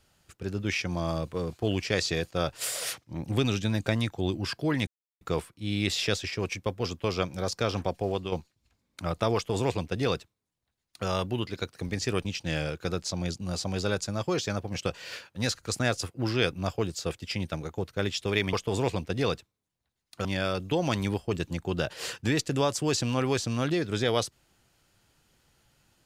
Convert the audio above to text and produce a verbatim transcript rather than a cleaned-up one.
в предыдущем получасе, это вынужденные каникулы у школьников. И сейчас еще чуть попозже тоже расскажем по поводу того, что взрослым-то делать. Будут ли как-то компенсировать личные, когда ты на самоизоляции находишься. Я напомню, что несколько красноярцев уже находятся в течение там какого-то количества времени. Что взрослым-то делать? Дома не выходят никуда. двести двадцать восемь ноль восемь ноль девять. Друзья, вас